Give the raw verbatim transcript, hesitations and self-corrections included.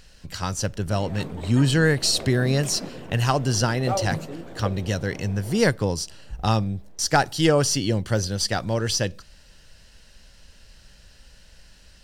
concept development, user experience, and how design and tech come together in the vehicles. Um, Scott Keogh, C E O and president of Scott Motors, said,